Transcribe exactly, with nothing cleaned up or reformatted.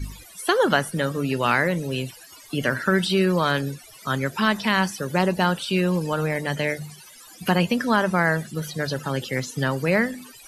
some of us know who you are, and we've either heard you on, on your podcast or read about you in one way or another. But I think a lot of our listeners are probably curious to know, where